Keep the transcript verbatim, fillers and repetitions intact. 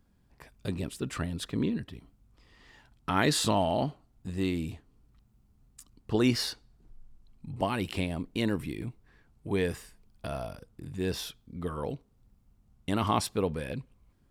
against the trans community. I saw the police body cam interview with uh, this girl in a hospital bed.